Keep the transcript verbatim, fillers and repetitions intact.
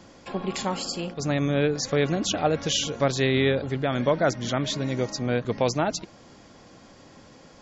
publiczności. Poznajemy swoje wnętrze, ale też bardziej uwielbiamy Boga, zbliżamy się do Niego, chcemy Go poznać.